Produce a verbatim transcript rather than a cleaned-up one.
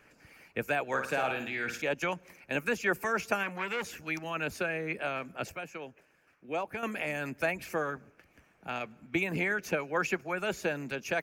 if that works out into your schedule. And if this is your first time with us, we want to say um, a special welcome and thanks for uh, being here to worship with us and to check